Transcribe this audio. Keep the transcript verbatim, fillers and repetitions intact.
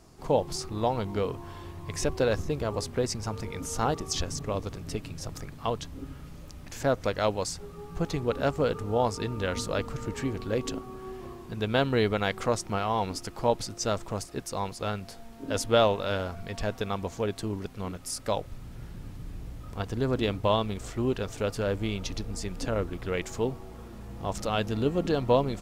corpse long ago, except that I think I was placing something inside its chest rather than taking something out. It felt like I was putting whatever it was in there so I could retrieve it later. In the memory, when I crossed my arms, the corpse itself crossed its arms, and as well uh, it had the number forty-two written on its scalp. I delivered the embalming fluid and thread to Irene. She didn't seem terribly grateful. After I delivered the embalming